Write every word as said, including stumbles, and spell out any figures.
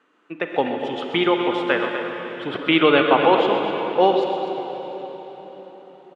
como suspiro costero, suspiro de baboso o